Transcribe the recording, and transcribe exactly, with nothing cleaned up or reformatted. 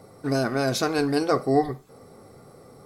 med, med sådan en mindre gruppe.